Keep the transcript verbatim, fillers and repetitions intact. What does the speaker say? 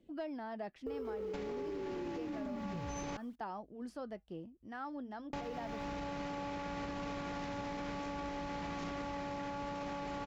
ಅವುಗಳನ್ನ ರಕ್ಷಣೆ ಮಾಡಿ ಅಂತ ಉಳಿಸೋದಕ್ಕೆ ನಾವು ನಮ್ಮ ಕೈಲಾದ